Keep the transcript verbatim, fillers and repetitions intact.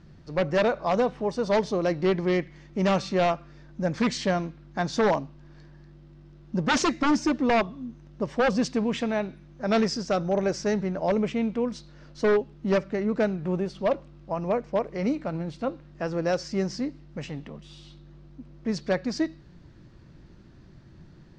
but there are other forces also like dead weight, inertia, then friction and so on. The basic principle of the force distribution and analysis are more or less same in all machine tools. So, you have you can do this work onward for any conventional as well as C N C machine tools. Please practice it.